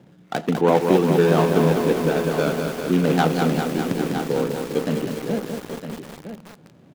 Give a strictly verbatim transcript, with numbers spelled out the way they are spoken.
I think we're all feeling very optimistic that uh, we may have some happy moving forward. So thank you.